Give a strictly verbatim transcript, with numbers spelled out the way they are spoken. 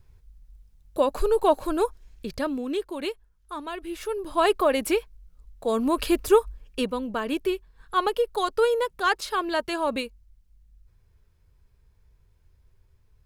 কখনও কখনও এটা মনে করে আমার ভীষণ ভয় করে যে কর্মক্ষেত্র এবং বাড়িতে আমাকে কতই না কাজ সামলাতে হবে।